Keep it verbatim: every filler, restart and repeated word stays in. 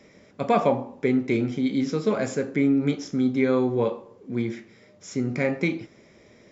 Apart from painting he is also accepting mixed media work with synthetic